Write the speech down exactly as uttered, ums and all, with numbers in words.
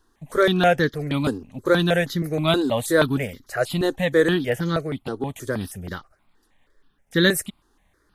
우크라이나 대통령은 우크라이나를 침공한 러시아군이 자신의 패배를 예상하고 있다고 주장했습니다. 젤렌스키